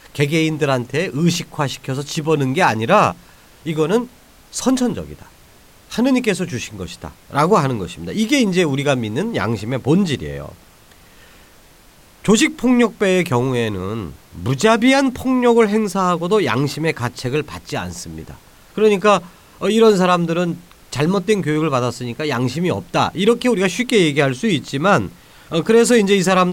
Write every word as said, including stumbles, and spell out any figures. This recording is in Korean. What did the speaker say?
개개인들한테 의식화시켜서 집어넣은 게 아니라 이거는 선천적이다. 하느님께서 주신 것이다. 라고 하는 것입니다. 이게 이제 우리가 믿는 양심의 본질이에요. 조직폭력배의 경우에는 무자비한 폭력을 행사하고도 양심의 가책을 받지 않습니다. 그러니까 어, 이런 사람들은 잘못된 교육을 받았으니까 양심이 없다. 이렇게 우리가 쉽게 얘기할 수 있지만 어, 그래서 이제 이 사람